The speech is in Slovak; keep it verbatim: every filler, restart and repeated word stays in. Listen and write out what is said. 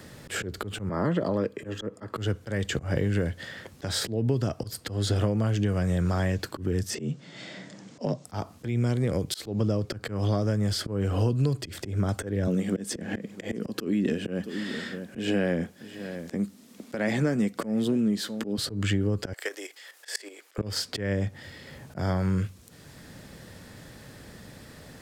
všetko, čo máš, ale akože prečo, hej, že tá sloboda od toho zhromažďovania majetku vecí a primárne od sloboda od takého hľadania svojej hodnoty v tých materiálnych veciach, hej, hej o to ide, že, to ide, že, že, že ten prehnane konzumný spôsob života, kedy si proste um,